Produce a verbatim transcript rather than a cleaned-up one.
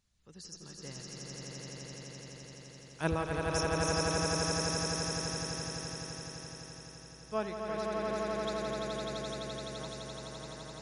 Well, this is my dad. I love it. Body Christ.